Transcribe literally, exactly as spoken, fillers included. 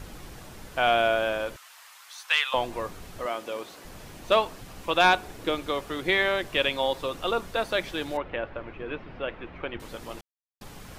uh, stay longer around those. So for that, gonna go through here, getting also a little. That's actually more cast damage here. This is like the twenty percent one.